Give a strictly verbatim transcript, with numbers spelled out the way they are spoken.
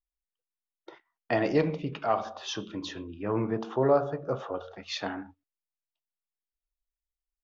Eine irgendwie geartete Subventionierung wird vorläufig erforderlich sein.